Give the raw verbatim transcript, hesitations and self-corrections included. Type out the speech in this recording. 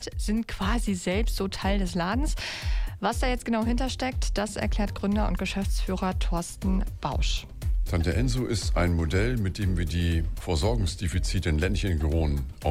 sind quasi selbst so Teil des Ladens. Was da jetzt genau hintersteckt, das erklärt Gründer und Geschäftsführer Thorsten Bausch. Tante Enso ist ein Modell, mit dem wir die Versorgungsdefizite in ländlichen Regionen